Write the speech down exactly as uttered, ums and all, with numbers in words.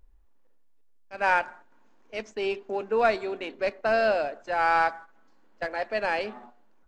ขนาด เอฟ ซี คูณด้วยยูนิตเวกเตอร์จากจากไหนไปไหน